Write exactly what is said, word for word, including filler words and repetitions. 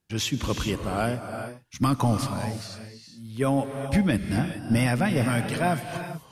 Je suis propriétaire, je m'en confesse. Ils n'ont plus maintenant, mais avant, il y avait un grave